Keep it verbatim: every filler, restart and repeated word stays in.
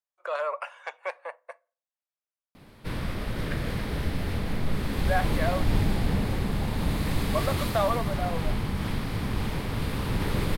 القاهرة. ضحك أوي والله، كنت هقوله من الأول.